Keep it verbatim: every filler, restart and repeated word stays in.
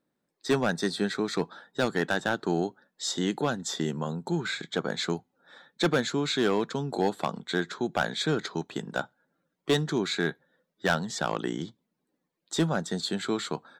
今晚建勋叔叔要给大家读《习惯启蒙故事》这本书。这本书是由中国纺织出版社出品的，编著是杨小黎。今晚建勋叔叔